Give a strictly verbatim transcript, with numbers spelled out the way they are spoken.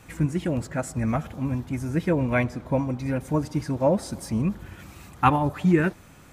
für einen Sicherungskasten gemacht, um in diese Sicherung reinzukommen und die dann vorsichtig so rauszuziehen. Aber auch hier